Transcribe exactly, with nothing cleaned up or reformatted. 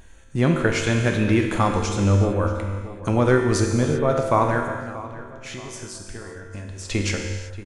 The young Christian had indeed accomplished a noble work, and whether it was admitted by the father or not, she was his superior and his teacher.